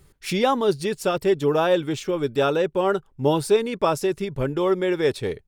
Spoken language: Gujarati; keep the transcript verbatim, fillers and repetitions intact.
શિયા મસ્જિદ સાથે જોડાયેલ વિશ્વવિદ્યાલય પણ મોહસેની પાસેથી ભંડોળ મેળવે છે.